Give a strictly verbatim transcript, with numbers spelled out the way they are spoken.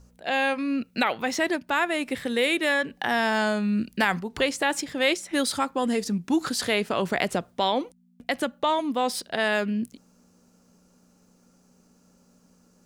Um, nou, wij zijn een paar weken geleden um, naar een boekpresentatie geweest. Wil Schakman heeft een boek geschreven over Etta Palm. Etta Palm was... Um,